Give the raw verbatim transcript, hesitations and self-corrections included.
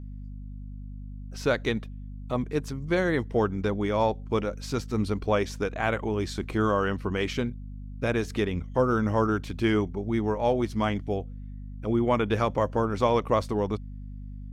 Second, um, it's very important that we all put uh, systems in place that adequately secure our information. That is getting harder and harder to do, but we were always mindful, and we wanted to help our partners all across the world.